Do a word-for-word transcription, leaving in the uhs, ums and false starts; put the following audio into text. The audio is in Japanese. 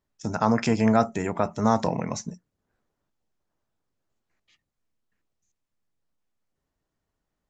そうね、あの経験があってよかったなとは思いますね。